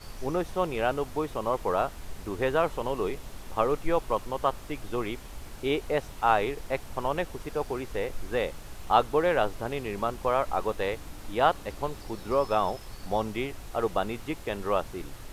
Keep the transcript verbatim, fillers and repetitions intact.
ঊনৈছশ নিৰানব্বৈ চনৰ পৰা দুহেজাৰ চনলৈ ভাৰতীয় প্ৰত্নতাত্ত্বিক জৰীপ (এ এছ আই)ৰ এক খননে সূচিত কৰিছে যে আকবৰে ৰাজধানী নিৰ্মাণ কৰাৰ আগতে ইয়াত এখন ক্ষুদ্ৰ গাঁও, মন্দিৰ আৰু বাণিজ্যিক কেন্দ্ৰ আছিল।